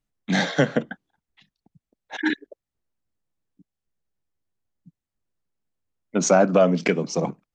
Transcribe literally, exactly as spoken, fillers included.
بس ساعات بعمل كده بصراحة.